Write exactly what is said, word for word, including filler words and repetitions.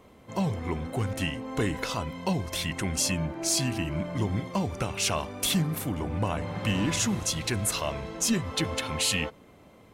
奥龙官邸北看奥体中心，西临龙奥大厦，天赋龙脉别墅级珍藏，见证城市。